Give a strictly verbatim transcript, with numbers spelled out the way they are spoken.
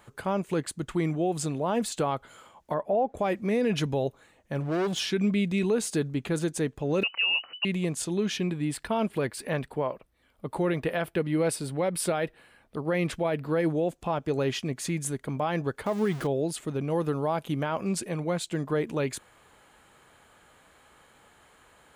conflicts between wolves and livestock are all quite manageable, and wolves shouldn't be delisted because it's a political expedient solution to these conflicts, end quote. According to F W S's website, the range-wide gray wolf population exceeds the combined recovery goals for the northern Rocky Mountains and western Great Lakes.